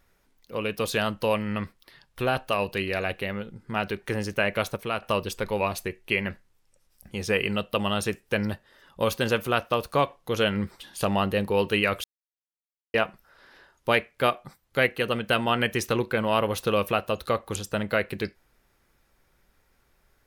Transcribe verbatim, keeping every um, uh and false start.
oli tosiaan ton Flatoutin jälkeen. Mä tykkäsin sitä ekasta Flatoutista kovastikin. Ja se innottamana sitten ostin sen Flatout kakkosen saman tien, kun oltiin jakso. Ja vaikka kaikkialta, mitä mä oon netistä lukenut arvostelua Flatout kakkosesta, niin kaikki tykkää.